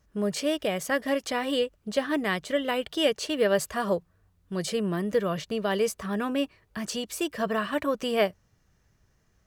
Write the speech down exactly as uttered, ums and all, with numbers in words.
मुझे एक ऐसा घर चाहिए जहाँ नेचुरल लाइट की अच्छी व्यवस्था हो। मुझे मंद रोशनी वाले स्थानों में अजीब सी घबराहट होती है।